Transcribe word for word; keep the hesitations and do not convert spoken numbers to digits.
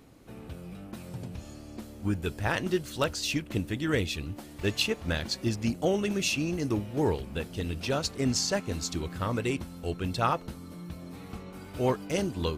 With the patented flex chute configuration, the ChipMax is the only machine in the world that can adjust in seconds to accommodate open top or end load